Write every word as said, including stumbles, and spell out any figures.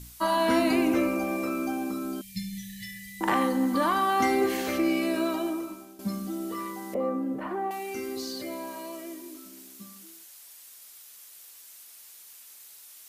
And I feel impatient.